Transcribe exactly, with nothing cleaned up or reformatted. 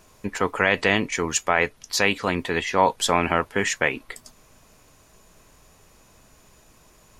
Central credentials by cycling to the shops on her pushbike.